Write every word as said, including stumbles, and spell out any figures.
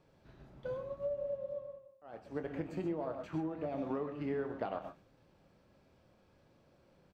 All right, so we're going to continue our tour down the road here. We've got our